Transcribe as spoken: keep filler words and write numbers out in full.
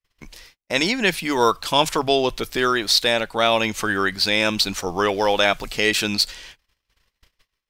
And even if you are comfortable with the theory of static routing for your exams and for real-world applications,